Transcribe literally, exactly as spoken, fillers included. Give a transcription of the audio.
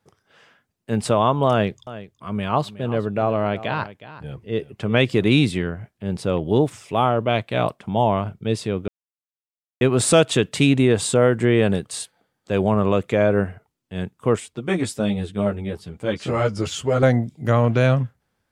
And so I'm like, like I mean, I'll spend I mean, I'll every spend dollar every I got, I got yeah. it, yeah. to make it easier. And so we'll fly her back out tomorrow. Missy will go. It was such a tedious surgery, and it's they want to look at her. And, of course, the biggest thing is guarding against infection. So has the swelling gone down?